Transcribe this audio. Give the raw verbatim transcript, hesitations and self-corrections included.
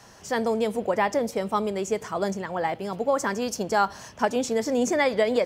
煽动颠覆国家政权方面的一些讨论，请两位来宾啊。不过我想继续请教陶君行的是，您现在人也